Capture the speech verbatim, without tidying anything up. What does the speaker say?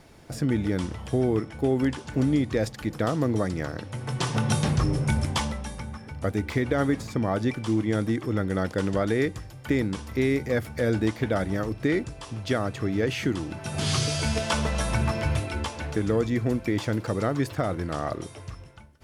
ਦਸ ਮਿਲੀਅਨ ਹੋਰ ਕੋਵਿਡ ਉੱਨੀ ਟੈਸਟ ਕਿੱਟਾਂ ਮੰਗਵਾਈਆਂ ਅਤੇ ਖੇਡਾਂ ਵਿੱਚ ਸਮਾਜਿਕ ਦੂਰੀਆਂ ਦੀ ਉਲੰਘਣਾ ਕਰਨ ਵਾਲੇ ਤਿੰਨ ਏ ਐਫ ਐਲ ਦੇ ਖਿਡਾਰੀਆਂ ਉੱਤੇ ਜਾਂਚ ਹੋਈ ਹੈ ਸ਼ੁਰੂ। ਤੇ ਲੋ ਜੀ ਹੁਣ ਪੇਸ਼ ਹਨ ਖਬਰਾਂ ਵਿਸਥਾਰ ਦੇ ਨਾਲ।